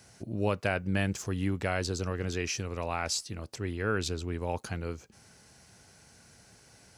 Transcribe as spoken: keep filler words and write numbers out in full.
what that meant for you guys as an organization over the last, you know, three years as we've all kind of